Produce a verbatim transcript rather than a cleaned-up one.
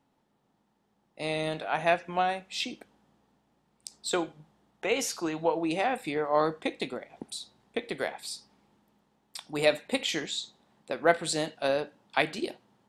and I have my sheep. So basically what we have here are pictograms, pictographs. We have pictures that represent an idea.